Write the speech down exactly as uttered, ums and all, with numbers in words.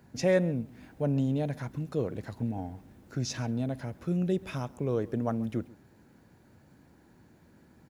เช่นวันนี้เนี่ยนะครับเพิ่งเกิดเลยค่ะคุณหมอคือฉันเนี่ยนะครับเพิ่งได้พักเลยเป็นวันหยุด